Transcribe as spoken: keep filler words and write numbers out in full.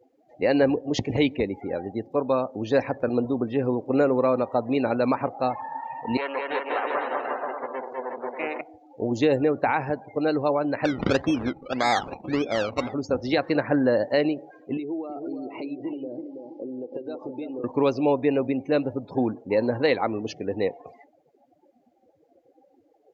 لأنه مشكل هيكلي في أعدادية قربة، وجاء حتى المندوب الجهوي وقلنا له رانا قادمين على محرقة، وجاء هنا وتعهد وقلنا له هاو عندنا حل مركز مع حلول استراتيجية يعطينا حل آني اللي هو يحيد لنا التداخل بين الكروازمون بيننا وبين تلامذة في الدخول، لأن هذا العامل المشكلة هنا.